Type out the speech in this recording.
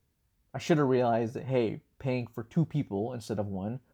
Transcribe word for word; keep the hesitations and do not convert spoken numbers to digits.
I should have realized that, hey, paying for two people instead of one